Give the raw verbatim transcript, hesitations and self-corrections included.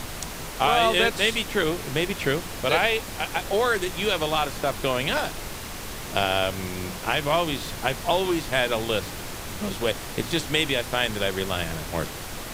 Well, uh, it may be true. It may be true. But I, I, or that you have a lot of stuff going on. Um, I've always, I've always had a list. It's just maybe I find that I rely on it more.